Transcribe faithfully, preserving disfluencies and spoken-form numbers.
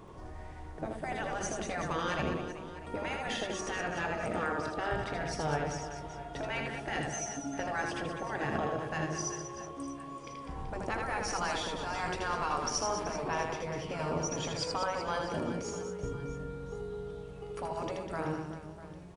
I'm afraid to listen to your body. You may wish instead of having the arms back to your sides to make fists and rest your forehead on the fists. With every exhalation, feel your tailbone softening back to your heels as your spine lengthens. Full deep breath.